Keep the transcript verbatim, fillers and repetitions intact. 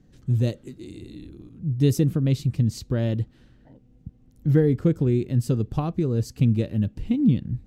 that disinformation can spread very quickly, and so the populace can get an opinion